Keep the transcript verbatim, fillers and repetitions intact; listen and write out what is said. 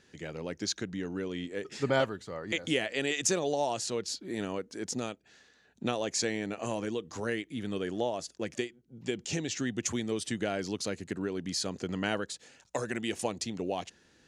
together. Like this could be a really it, the Mavericks are, yes. It, yeah, and it, it's in a loss, so it's you know it, it's not not like saying oh they look great even though they lost. Like they the chemistry between those two guys looks like it could really be something. The Mavericks are going to be a fun team to watch.